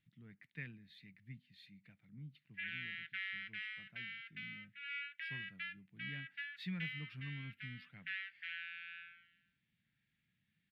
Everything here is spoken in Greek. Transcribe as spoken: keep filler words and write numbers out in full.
τίτλο «Εκτέλεση, εκδίκηση, καθαρμή», κυκλοφορεί από τις εκδόσεις Πατάκη και είναι σε όλα τα βιβλιοπωλεία. Σήμερα φιλοξενούμενος του News Hub.